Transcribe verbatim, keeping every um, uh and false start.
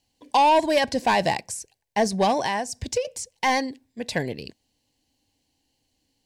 all the way up to five X, as well as petite and maternity.